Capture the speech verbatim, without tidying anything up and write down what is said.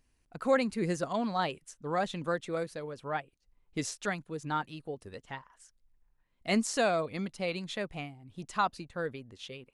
According to his own lights, the Russian virtuoso was right. His strength was not equal to the task. And so, imitating Chopin, he topsy-turvied the shading.